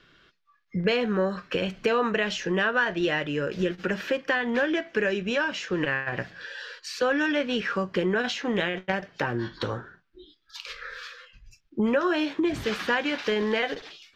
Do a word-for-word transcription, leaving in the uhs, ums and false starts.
vemos que este hombre ayunaba a diario y el profeta no le prohibió ayunar, solo le dijo que no ayunara tanto. No es necesario tener